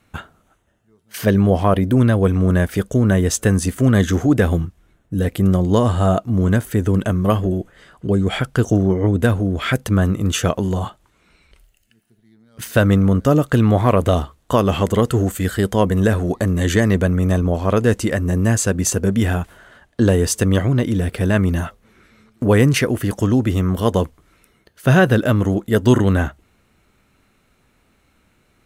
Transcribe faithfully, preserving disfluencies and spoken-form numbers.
فالمعارضون والمنافقون يستنزفون جهودهم، لكن الله منفذ أمره ويحقق وعوده حتما إن شاء الله. فمن منطلق المعارضة قال حضرته في خطاب له أن جانبا من المعارضة أن الناس بسببها لا يستمعون إلى كلامنا وينشأ في قلوبهم غضب، فهذا الأمر يضرنا.